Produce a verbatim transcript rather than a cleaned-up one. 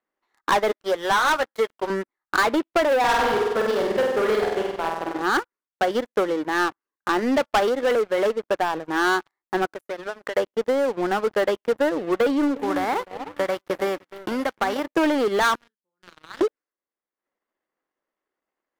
அதற்கு எல்லாவற்றிற்கும் அடிப்படையாக இருப்பது எந்த தொழில் அப்படின்னு பார்த்தோம்னா பயிர் தொழில் தான். அந்த பயிர்களை விளைவிப்பதாலதான் நமக்கு செல்வம் கிடைக்குது, உணவு கிடைக்குது, உடையும் கூட கிடைக்குது. இந்த பயிர் தொழில் இல்லாமல்